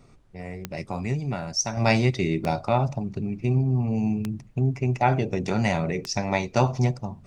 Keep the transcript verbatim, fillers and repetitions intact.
Ok, vậy còn nếu như mà săn mây ấy, thì bà có thông tin khuyến khuyến khuyến cáo cho tôi chỗ nào để săn mây tốt nhất không?